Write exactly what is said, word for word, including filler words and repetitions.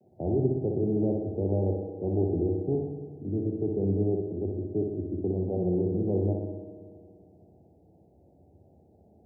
Они будут определяться товаров работы легких, где высокая эн дэ эс за предшествующий календарный год не должна